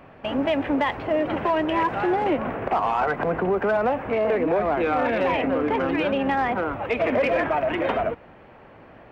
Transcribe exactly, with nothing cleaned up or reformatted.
Then from about two to four in the afternoon. Oh, I reckon we could work around that. Yeah, yeah. yeah. yeah. Okay, that's really nice.